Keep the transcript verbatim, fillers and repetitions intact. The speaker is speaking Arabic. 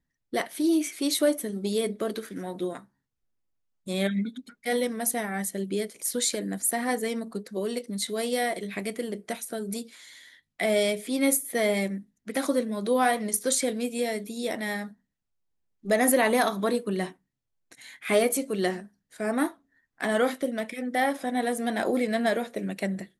لا، في في شوية سلبيات برضو في الموضوع. يعني لما نيجي نتكلم مثلا على سلبيات السوشيال نفسها، زي ما كنت بقولك من شوية، الحاجات اللي بتحصل دي، آه في ناس آه بتاخد الموضوع ان السوشيال ميديا دي انا بنزل عليها اخباري كلها، حياتي كلها، فاهمة؟ انا روحت المكان ده فانا لازم أنا اقول ان انا روحت المكان ده.